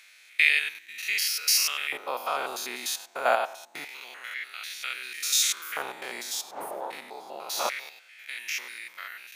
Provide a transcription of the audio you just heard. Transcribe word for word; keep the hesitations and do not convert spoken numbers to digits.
And this sign of violence is that people recognize that it is a certain case for people who are enjoy the environment.